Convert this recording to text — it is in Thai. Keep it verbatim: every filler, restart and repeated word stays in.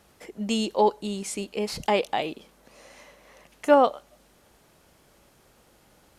D O E C H I I ก็